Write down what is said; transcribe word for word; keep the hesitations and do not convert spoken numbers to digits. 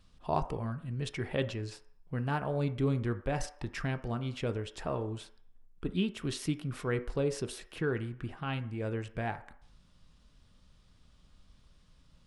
Hawthorne and Mister Hedges were not only doing their best to trample on each other's toes, but each was seeking for a place of security behind the other's back.